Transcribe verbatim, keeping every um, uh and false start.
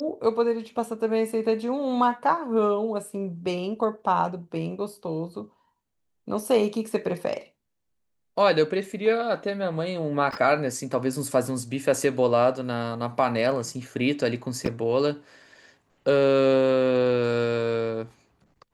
eu poderia te passar também a receita de um macarrão, assim, bem encorpado, bem gostoso. Não sei, o que que você prefere? Olha, eu preferia até minha mãe uma carne, assim, talvez uns fazer uns bife acebolado na, na panela, assim, frito ali com cebola. Ahn,